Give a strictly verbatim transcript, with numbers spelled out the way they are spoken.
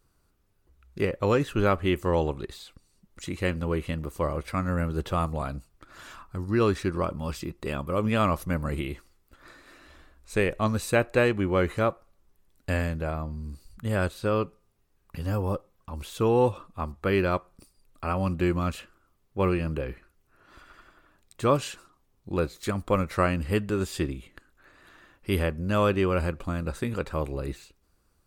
Yeah, Elise was up here for all of this. She came the weekend before. I was trying to remember the timeline. I really should write more shit down, but I'm going off memory here. So yeah, on the Saturday, we woke up, and um, yeah, I thought, you know what? I'm sore, I'm beat up, I don't want to do much. What are we going to do? Josh, let's jump on a train, head to the city. He had no idea what I had planned. I think I told Elise.